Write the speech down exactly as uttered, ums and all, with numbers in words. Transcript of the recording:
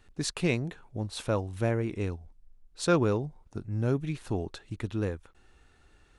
This king once fell very ill, so ill that nobody thought he could live.